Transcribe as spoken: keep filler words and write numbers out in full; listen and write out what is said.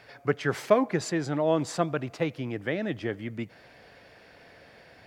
but your focus isn't on somebody taking advantage of you.